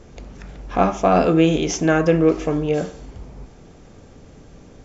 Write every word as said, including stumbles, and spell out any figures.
how far away is Nathan Road from here?